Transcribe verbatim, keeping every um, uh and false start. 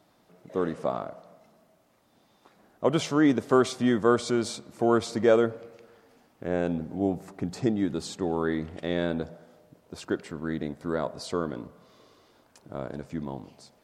thirty-five. I'll just read the first few verses for us together, and we'll continue the story and the scripture reading throughout the sermon uh, in a few moments.